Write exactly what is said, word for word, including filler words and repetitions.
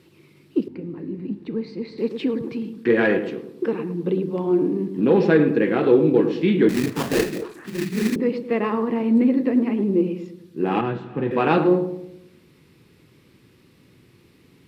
¿Y qué mal bicho es ese Chuti? ¿Qué ha hecho? Gran bribón. Nos ha entregado un bolsillo y un papel. ¿Dónde estará ahora en él, doña Inés? ¿La has preparado?